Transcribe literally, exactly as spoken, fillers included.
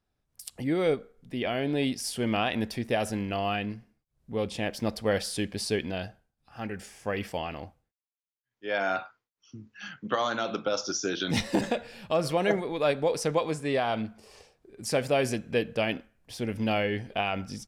You were the only swimmer in the two thousand nine World Champs not to wear a super suit in the one hundred free final. Yeah, probably not the best decision. I was wondering, like, what? So, what was the? Um, so, for those that, that don't sort of know, um,